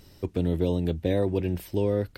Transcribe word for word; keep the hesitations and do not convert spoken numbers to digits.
Open, revealing a bare wooden floor